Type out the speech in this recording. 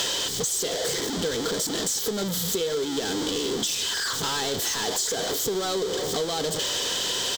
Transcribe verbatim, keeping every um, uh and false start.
sick during Christmas from a very young age. I've had strep throat, a lot of